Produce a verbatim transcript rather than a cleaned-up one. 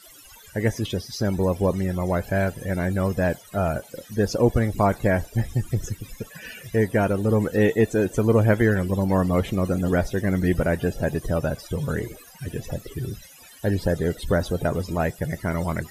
I guess it's just a symbol of what me and my wife have, and I know that uh, this opening podcast, it got a little, it, it's a, it's a little heavier and a little more emotional than the rest are going to be. But I just had to tell that story. I just had to, I just had to express what that was like, and I kind of want to